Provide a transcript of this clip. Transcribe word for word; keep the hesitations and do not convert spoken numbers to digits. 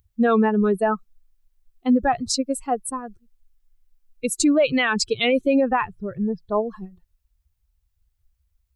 No, mademoiselle. And the Breton shook his head sadly. It's too late now to get anything of that sort in this dull head.